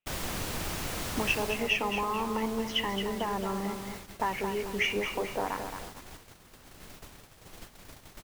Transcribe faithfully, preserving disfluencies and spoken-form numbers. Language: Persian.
مشابه شما من نیز چندین برنامه بر روی گوشی خود دارم.